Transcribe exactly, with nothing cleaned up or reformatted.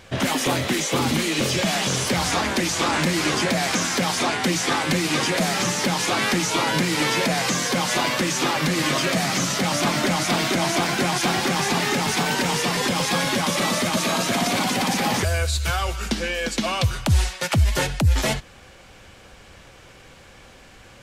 Bounce like baseline made a jazz. Bounce like baseline made a jazz. Bounce like baseline made a jazz. Bounce like baseline made a jazz. Bounce like baseline made a jazz. Bounce like bounce like bounce like bounce like bounce like bounce like bounce like bounce like bounce bounce bounce bounce bounce bounce bounce. Ass out, hands up.